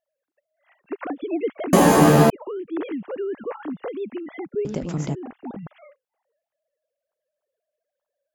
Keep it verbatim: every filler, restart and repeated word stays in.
From the